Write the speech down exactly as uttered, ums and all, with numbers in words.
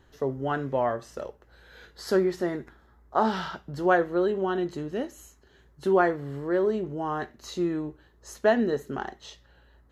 for one bar of soap. So you're saying, oh, do I really want to do this? Do I really want to spend this much?